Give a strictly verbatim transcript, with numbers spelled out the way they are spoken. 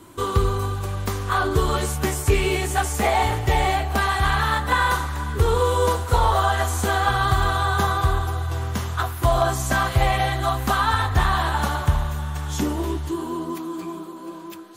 A luz precisa ser declarada no coração. A força renovada juntos.